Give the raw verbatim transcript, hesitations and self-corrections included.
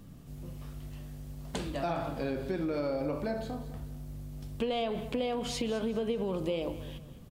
Ah, eh, per lo plesso? Pleu, pleu si l'arriba de Bordeu.